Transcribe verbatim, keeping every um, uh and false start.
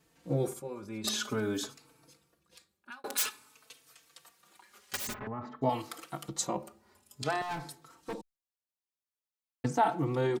all four of these screws out. The last one at the top there. With that removed,